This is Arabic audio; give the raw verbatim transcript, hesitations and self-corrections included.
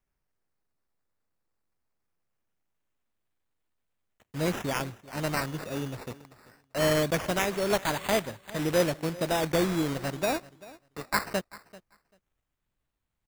ماشي يا عم، انا ما عنديش اي مشاكل. آه بس انا عايز اقول لك على حاجه، خلي بالك وانت بقى جاي الغردقه احسن